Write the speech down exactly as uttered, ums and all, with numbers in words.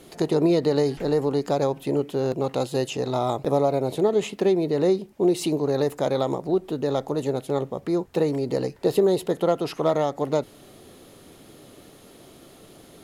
câte o mie de lei elevului care a obținut nota zece la evaluarea națională și trei mii de lei unui singur elev care l-am avut de la Colegiul Național Papiu, trei mii de lei. De asemenea, Inspectoratul Școlar a acordat